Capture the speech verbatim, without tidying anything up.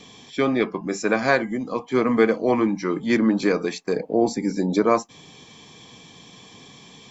yapıp mesela her gün atıyorum böyle onuncu, yirminci ya da işte on sekizinci rast